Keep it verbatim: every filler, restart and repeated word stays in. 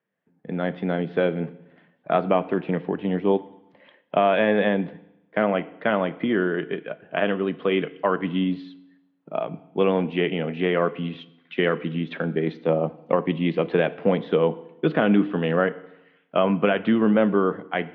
in nineteen ninety-seven. I was about thirteen or fourteen years old, uh, and and kind of like kind of like Peter, it, I hadn't really played R P Gs, um, let alone J, you know J R P Gs, J R P Gs, turn-based uh, R P Gs up to that point. So it was kind of new for me, right? Um, but I do remember I